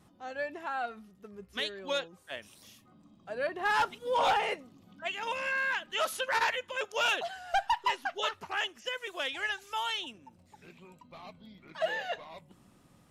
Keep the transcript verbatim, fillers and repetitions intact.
I don't have the materials. Make workbench. I don't have wood! Make it wood! You're surrounded by wood! There's wood planks everywhere! You're in a mine! Little Bobby, little Bobby.